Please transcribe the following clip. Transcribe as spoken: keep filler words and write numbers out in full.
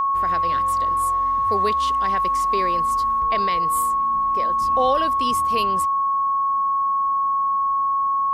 for having accidents, for which I have experienced immense guilt. All of these things